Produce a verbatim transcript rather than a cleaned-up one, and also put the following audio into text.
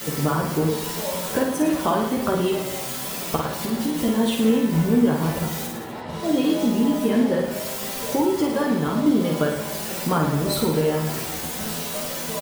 इतवार को concert hall के करीब बाथरूम की तलाश में घूम रहा था और एक मील के अंदर कोई जगह ना मिलने पर मायूस हो गया।